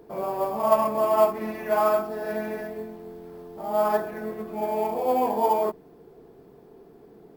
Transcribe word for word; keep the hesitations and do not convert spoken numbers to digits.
Amaviate, adiutor.